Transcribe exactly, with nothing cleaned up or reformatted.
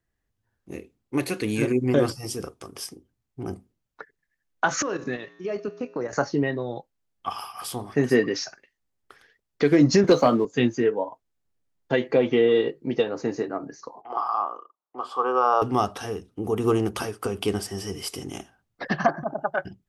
え、まあちょっと緩めはい。の先生だったんですね。まあ、あ、そうですね。意外と結構優しめのああ、そうなん先ですか。生でしたね。逆に、淳太さんの先生は体育会系みたいな先生なんですか？ まあ、まあそれが、まあ体ゴリゴリの体育会系の先生でしてね。